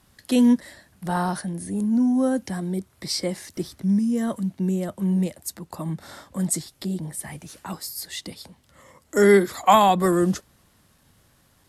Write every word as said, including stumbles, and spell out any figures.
ging, waren sie nur damit beschäftigt, mehr und mehr und mehr zu bekommen und sich gegenseitig auszustechen. »Ich habe